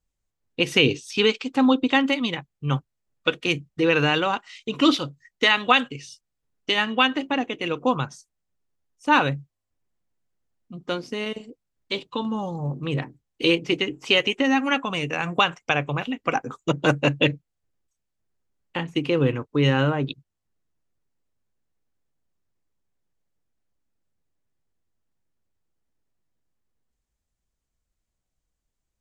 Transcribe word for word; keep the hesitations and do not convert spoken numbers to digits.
Ese es. Si ves que está muy picante, mira, no. Porque de verdad lo... ha- Incluso te dan guantes. Te dan guantes para que te lo comas, ¿sabes? Entonces, es como, mira, eh, si, te- si a ti te dan una comida y te dan guantes para comerles por algo. Así que bueno, cuidado allí.